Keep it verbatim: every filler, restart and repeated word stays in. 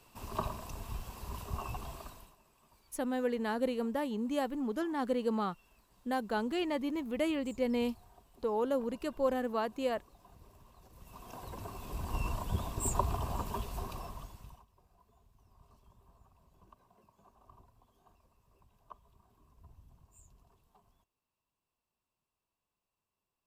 சமவெளி நாகரிகம் தான் இந்தியாவின் முதல் நாகரிகமா? நான் கங்கை நதின்னு விடை எழுதிட்டேனே. தோலை உரிக்க போறாரு வாத்தியார்.